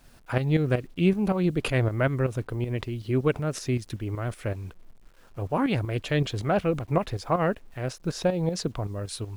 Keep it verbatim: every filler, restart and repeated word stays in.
I knew that even though you became a member of the community, you would not cease to be my friend. A warrior may change his metal, but not his heart, as the saying is upon Barsoom.